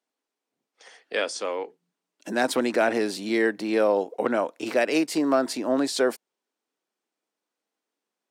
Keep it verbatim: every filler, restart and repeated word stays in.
Yeah, so... And that's when he got his year deal. Or no, he got eighteen months. He only served